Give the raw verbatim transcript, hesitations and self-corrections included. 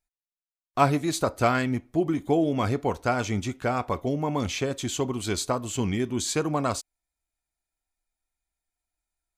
A revista Time publicou uma reportagem de capa com uma manchete sobre os Estados Unidos ser uma nação